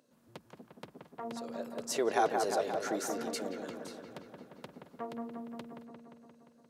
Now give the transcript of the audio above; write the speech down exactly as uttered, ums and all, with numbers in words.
So uh, let's hear what happens as I increase the detunement.